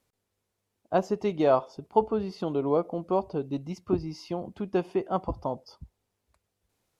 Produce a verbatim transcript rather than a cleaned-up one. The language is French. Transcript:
À cet égard, cette proposition de loi comporte des dispositions tout à fait importantes.